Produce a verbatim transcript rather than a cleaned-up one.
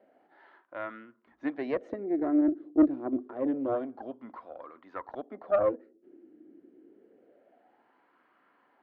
ähm, sind wir jetzt hingegangen und haben einen neuen Gruppencall. Und dieser Gruppencall